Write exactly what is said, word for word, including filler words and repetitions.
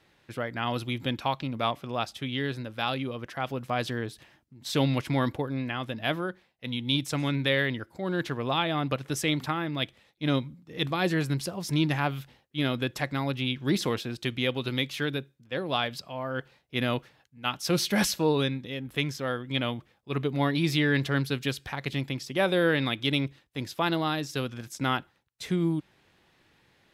right now, as we've been talking about for the last two years, and the value of a travel advisor is so much more important now than ever. And you need someone there in your corner to rely on. But at the same time, like, you know, advisors themselves need to have, you know, the technology resources to be able to make sure that their lives are, you know, not so stressful, and, and things are, you know, a little bit more easier in terms of just packaging things together and like getting things finalized so that it's not too